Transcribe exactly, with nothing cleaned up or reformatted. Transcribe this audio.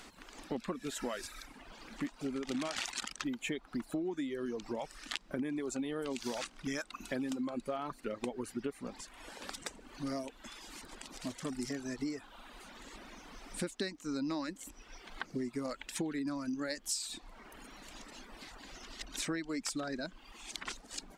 Well, put it this way, the, the, the month you checked before the aerial drop, and then there was an aerial drop, yep. and then the month after, what was the difference? Well, I probably have that here. fifteenth of the ninth, we got forty-nine rats. Three weeks later,